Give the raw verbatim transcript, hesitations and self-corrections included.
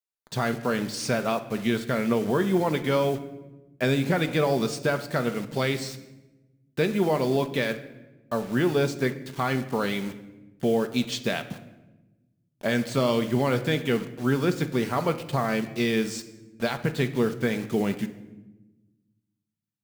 time frame set up, but you just kind of know where you want to go, and then you kind of get all the steps kind of in place. Then you want to look at a realistic time frame for each step. And so you want to think of realistically how much time is that particular thing going to